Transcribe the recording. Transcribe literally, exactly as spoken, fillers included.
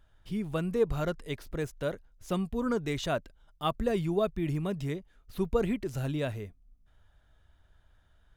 ही Vande Bharat Express तर संपूर्ण देशात आपल्या युवा पिढीमध्ये सुपरहिट झाली आहे.